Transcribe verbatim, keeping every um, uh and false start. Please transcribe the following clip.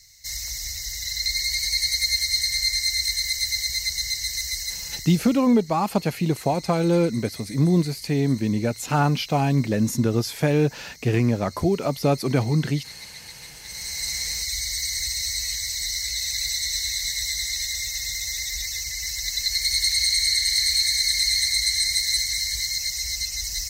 Die Fütterung mit Barf hat ja viele Vorteile. Ein besseres Immunsystem, weniger Zahnstein, glänzenderes Fell, geringerer Kotabsatz und der Hund riecht.